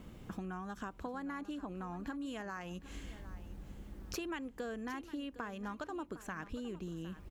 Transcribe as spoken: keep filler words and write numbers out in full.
ของน้องแล้วครับเพราะว่าหน้าที่ของน้องถ้ามีอะไรที่มันเกินหน้าที่ไปน้องก็ต้องมาปรึกษาพี่อยู่ดี